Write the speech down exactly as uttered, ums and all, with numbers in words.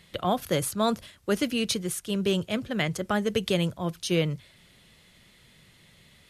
of this month, with a view to the scheme being implemented by the beginning of June.